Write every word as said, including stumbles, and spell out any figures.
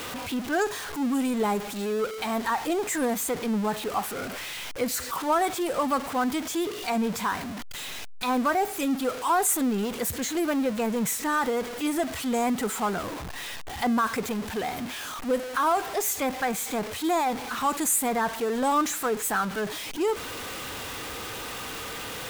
people who really like you and are interested in what you offer. It's quality over quantity anytime. And what I think you also need, especially when you're getting started, is a plan to follow, a marketing plan. Without a step-by-step plan, how to set up your launch, for example, you